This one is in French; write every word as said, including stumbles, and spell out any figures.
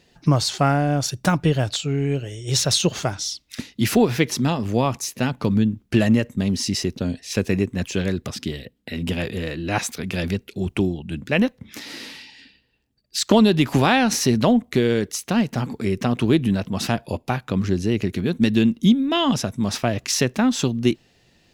atmosphère, ses températures et, et sa surface. Il faut effectivement voir Titan comme une planète, même si c'est un satellite naturel, parce que gra- l'astre gravite autour d'une planète. Ce qu'on a découvert, c'est donc que Titan est, en, est entouré d'une atmosphère opaque, comme je le disais il y a quelques minutes, mais d'une immense atmosphère qui s'étend sur des